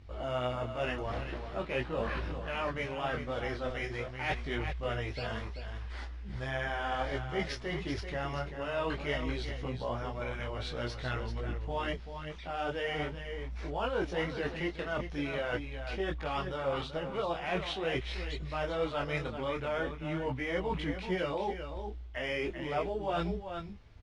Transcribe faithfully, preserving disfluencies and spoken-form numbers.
Uh, buddy one. Okay, cool. Now we're being live buddies. I mean the active buddy thing. Now, if Big Stinky's coming, well, we can't use the football helmet anyway, so that's kind of a moot point. Uh, they, one of the things they're kicking up the uh, kick on those, they will actually, by those I mean the blow dart, you will be able to kill a level one